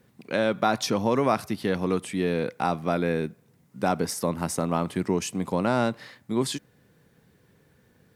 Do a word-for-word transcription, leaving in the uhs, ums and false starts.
بچه ها رو وقتی که حالا توی اول دبستان هستن و همینطوری رشد میکنن میگفت